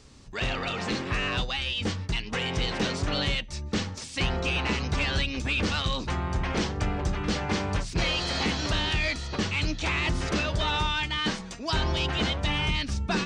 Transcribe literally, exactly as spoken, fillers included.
Railroads and highways and bridges will split, sinking and killing people. Snakes and birds and cats will warn us one week in advance.